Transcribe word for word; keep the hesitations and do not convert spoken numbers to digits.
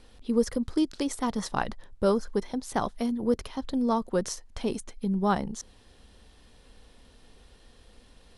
He was completely satisfied both with himself and with Captain Lockwood's taste in wines.